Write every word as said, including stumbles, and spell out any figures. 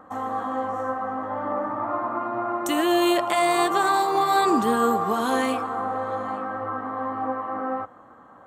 Do you ever wonder why?